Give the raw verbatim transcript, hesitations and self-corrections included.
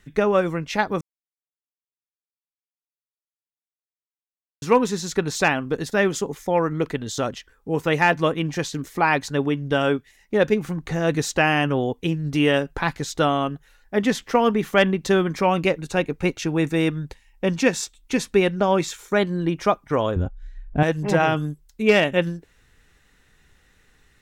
go over and chat with as long as this is going to sound, but if they were sort of foreign looking as such, or if they had like interesting flags in their window, you know, people from Kyrgyzstan or India, Pakistan, and just try and be friendly to him and try and get him to take a picture with him and just, just be a nice, friendly truck driver. And, mm-hmm. um, yeah, and